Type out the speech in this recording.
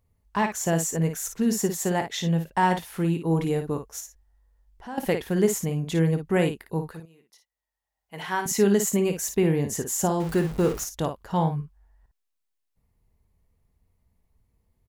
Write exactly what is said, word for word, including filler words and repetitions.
Access an exclusive selection of ad-free audiobooks, perfect for listening during a break or commute. Enhance your listening experience at solve good books dot com.